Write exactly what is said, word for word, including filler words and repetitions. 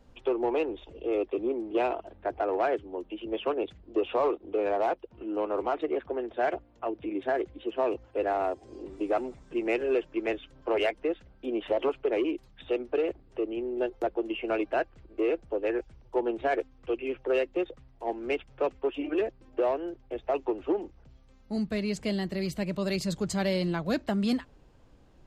En aquests moments eh, tenim ja catalogades moltíssimes zones de sòl degradat. Lo normal seria començar a utilitzar aquest sòl per a, diguem, primer els primers projectes, iniciar-los per ahí, sempre tenint la condicionalitat de poder començar tots aquests projectes on més prop possible d'on està el consum. Un Peris que en la entrevista que podréis escuchar en la web también